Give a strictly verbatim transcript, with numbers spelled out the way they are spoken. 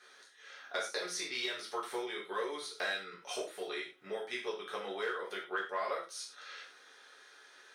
As M C D M's portfolio grows and hopefully more people become aware of their great products,